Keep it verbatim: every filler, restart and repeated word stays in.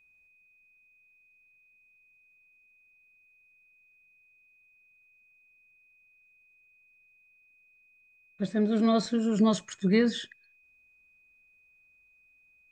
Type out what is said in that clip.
Depois temos os nossos, os nossos portugueses.